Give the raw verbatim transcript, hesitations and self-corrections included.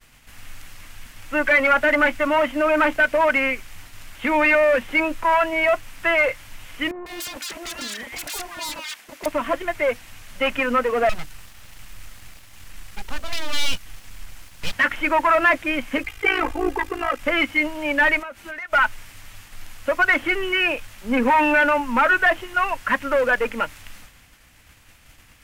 数回にわたりまして申し述べました通り、収容進行によって新民主主義こそ初めてできるのでございます。特に私心なき積正報告の精神になりますれば、そこで真に日本画の丸出しの活動ができます。